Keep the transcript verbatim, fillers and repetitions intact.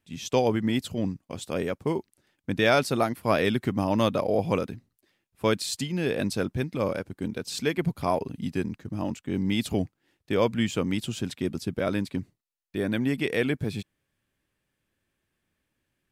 de står oppe i metroen og stræger på, men det er altså langt fra alle københavnere, der overholder det. For et stigende antal pendlere er begyndt at slække på kravet i den københavnske metro. Det oplyser metroselskabet til Berlingske. Det er nemlig ikke alle passagerer,